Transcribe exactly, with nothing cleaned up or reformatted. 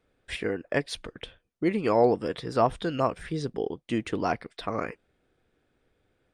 If you're an expert, reading all of it is often not feasible due to lack of time.